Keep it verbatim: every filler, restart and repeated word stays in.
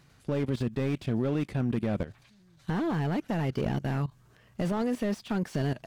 flavors a day to really come together. Ah, I like that idea, though. As long as there's chunks in it,